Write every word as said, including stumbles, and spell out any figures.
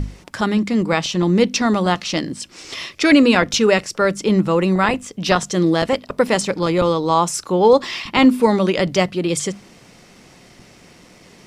Coming congressional midterm elections. Joining me are two experts in voting rights, Justin Levitt, a professor at Loyola Law School and formerly a deputy assistant